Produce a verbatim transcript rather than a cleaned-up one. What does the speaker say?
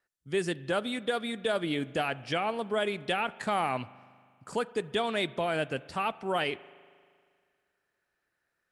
Visit w w w dot john libretti dot com. Click the donate button at the top right.